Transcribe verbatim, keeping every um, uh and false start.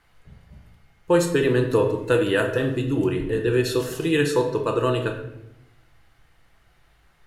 Poi sperimentò tuttavia tempi duri e deve soffrire sotto padroni cattivi.